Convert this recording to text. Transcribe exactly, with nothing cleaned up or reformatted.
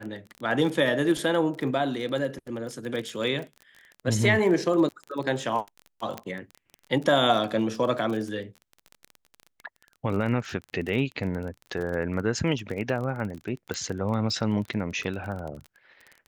هناك. بعدين في اعدادي وثانوي ممكن بقى اللي ايه بدات المدرسه تبعد شويه، بس مهم. يعني مشوار المدرسه ده ما كانش عائق يعني. انت كان مشوارك عامل ازاي؟ والله انا في ابتدائي كانت المدرسه مش بعيده قوي عن البيت، بس اللي هو مثلا ممكن امشي لها